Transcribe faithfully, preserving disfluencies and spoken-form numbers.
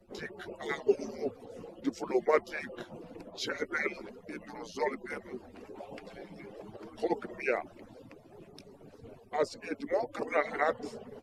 diplomatic channel in resolving the Kokmia. As a democrat,